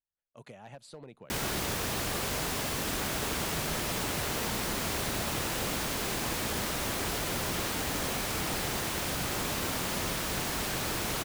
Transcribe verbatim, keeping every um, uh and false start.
Okay, I have so many questions.